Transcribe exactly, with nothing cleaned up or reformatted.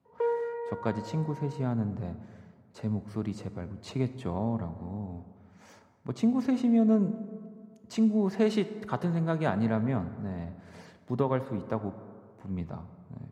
저까지 친구 셋이 하는데 제 목소리 제발 묻히겠죠? 라고. 뭐 친구 셋이면은 친구 셋이 같은 생각이 아니라면 네, 묻어갈 수 있다고 봅니다. 네.